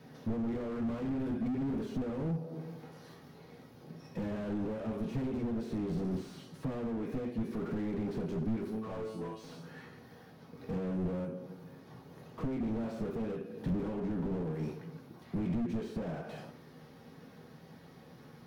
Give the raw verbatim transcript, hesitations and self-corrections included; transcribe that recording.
when we are reminded of the beauty of the snow and uh, of the changing of the seasons. Father, we thank you for creating such a beautiful cosmos and uh, creating us within it to behold your glory. We do just that.